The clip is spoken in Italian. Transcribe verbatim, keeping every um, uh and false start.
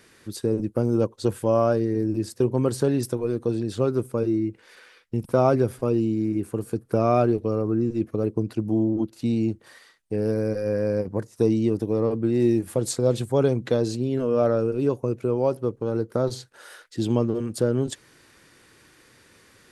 Cioè, dipende da cosa fai. Se sei un commercialista, quelle cose di solito fai in Italia, fai il forfettario, quella roba lì, devi pagare i contributi, eh, partita I V A, tutte quelle robe lì, farci andarci fuori è un casino. Guarda, io come le prime volte per pagare le tasse ci smadon- cioè, non